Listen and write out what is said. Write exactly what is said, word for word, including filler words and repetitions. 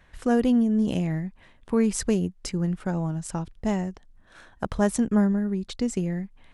floating in the air, for he swayed to and fro on a soft bed. A pleasant murmur reached his ear,